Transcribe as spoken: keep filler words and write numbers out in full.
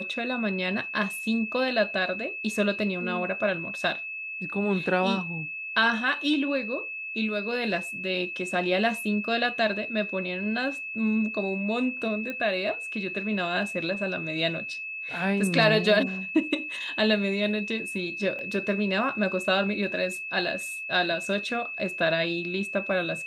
ocho de la mañana a cinco de la tarde y solo tenía una Mm. hora para almorzar. Es como un Y, trabajo. ajá, y luego, y luego de las, de que salía a las cinco de la tarde, me ponían unas, mm, como un montón de tareas que yo terminaba de hacerlas a la medianoche. Ay, Entonces, claro, yo no. a la medianoche, sí, yo, yo terminaba, me acostaba a dormir y otra vez a las, a las ocho estar ahí lista para las